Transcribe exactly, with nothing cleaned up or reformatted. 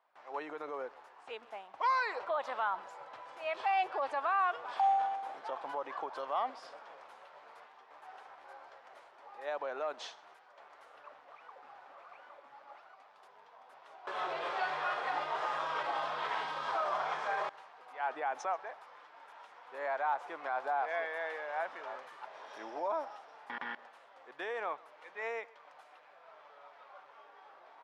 What are you going to go with? Same thing. Hey! Coat of arms. Same thing, coat of arms. You talking about the coat of arms? Yeah, boy, lunch. Yeah, the answer up there? Yeah, that's him, that's that. Yeah, yeah, yeah, I feel it. The what? The day, you know? The day.